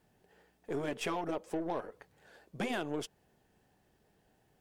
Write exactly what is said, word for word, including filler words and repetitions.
who had showed up for work. Ben was